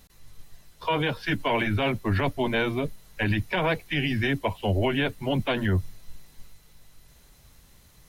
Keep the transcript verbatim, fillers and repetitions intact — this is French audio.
Traversée par les Alpes japonaises, elle est caractérisée par son relief montagneux.